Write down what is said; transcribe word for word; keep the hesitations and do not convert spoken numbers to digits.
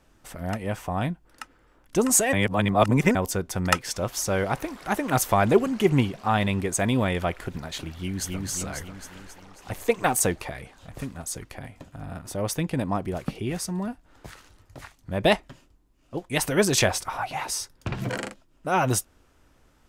Yeah, fine. Doesn't say anything else to, to make stuff, so I think I think that's fine. They wouldn't give me iron ingots anyway if I couldn't actually use them, so I think that's okay. I think that's okay. Uh, so I was thinking it might be like here somewhere. Maybe. Oh, yes, there is a chest. Ah, oh, yes. Ah, there's